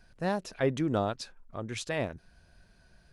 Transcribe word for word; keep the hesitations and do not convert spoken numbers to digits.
That I do not understand.